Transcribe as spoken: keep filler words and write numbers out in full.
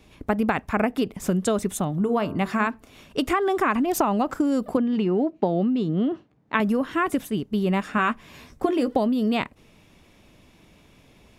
ปฏิบัติภารกิจเซินโจวสิบสองด้วยนะคะอีกท่านนึงค่ะท่านที่สองก็คือคุณหลิวโป๋หมิงอายุห้าสิบสี่ปีนะคะคุณหลิวโป๋หมิงเนี่ย